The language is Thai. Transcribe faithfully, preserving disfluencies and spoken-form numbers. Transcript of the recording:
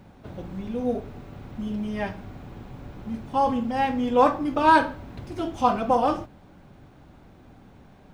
ผมมีลูกมีเมียมีพ่อมีแม่มีรถมีบ้านที่ต้องผ่อนนะบอส